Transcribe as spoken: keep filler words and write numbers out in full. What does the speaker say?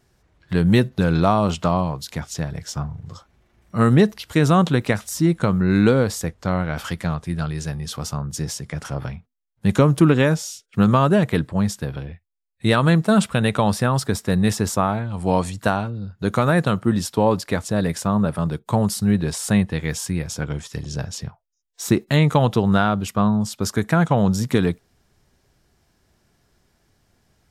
Le mythe de l'âge d'or du quartier Alexandre. Un mythe qui présente le quartier comme le secteur à fréquenter dans les années soixante-dix et quatre-vingt. Mais comme tout le reste, je me demandais à quel point c'était vrai. Et en même temps, je prenais conscience que c'était nécessaire, voire vital, de connaître un peu l'histoire du quartier Alexandre avant de continuer de s'intéresser à sa revitalisation. C'est incontournable, je pense, parce que quand on dit que le